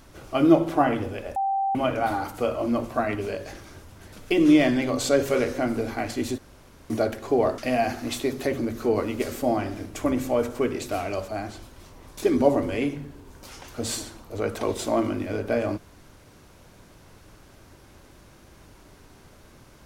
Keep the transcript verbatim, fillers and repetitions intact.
I'm not proud of it. I might laugh, but I'm not proud of it. In the end, they got so far that come to the house, he said, Dad, to court. Yeah, he said, take them to court and you get fined. twenty-five quid it started off as. It didn't bother me, because as I told Simon the other day on